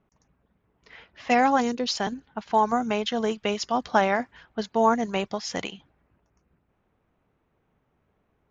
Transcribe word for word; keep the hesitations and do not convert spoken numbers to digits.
Farrell Anderson, a former Major League Baseball player, was born in Maple City.